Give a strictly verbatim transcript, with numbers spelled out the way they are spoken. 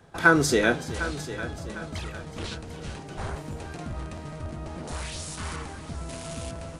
Pansear.